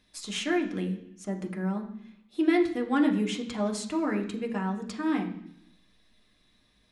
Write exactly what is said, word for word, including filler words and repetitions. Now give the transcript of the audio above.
"Most assuredly," said the girl. "He meant that one of you should tell a story to beguile the time."